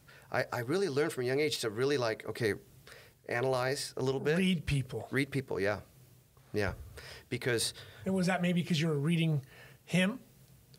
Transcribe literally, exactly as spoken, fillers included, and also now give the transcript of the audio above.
I, I really learned from a young age to really like, okay, analyze a little bit. Read people. Read people, yeah. Yeah. Because... And was that maybe because you were reading him?